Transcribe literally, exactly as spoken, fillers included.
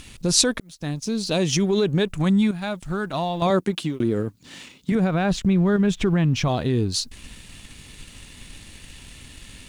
The circumstances, as you will admit when you have heard all, are peculiar. You have asked me where Mister Renshaw is.